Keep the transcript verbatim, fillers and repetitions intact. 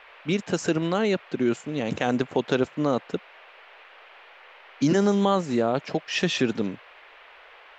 bir tasarımlar yaptırıyorsun, yani kendi fotoğrafını atıp. İnanılmaz ya, çok şaşırdım.